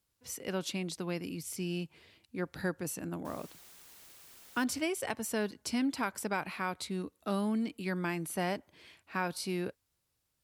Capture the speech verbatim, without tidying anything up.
It'll change the way that you see your purpose in the world. On today's episode, Tim talks about how to own your mindset, how to